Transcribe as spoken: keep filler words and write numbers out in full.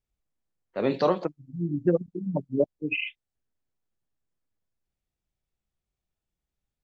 طب انت رحت كده أصلاً ما جربتش؟